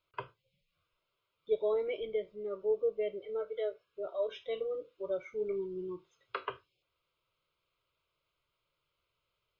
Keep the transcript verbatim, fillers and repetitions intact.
Die Räume in der Synagoge werden immer wieder für Ausstellungen oder Schulungen genutzt.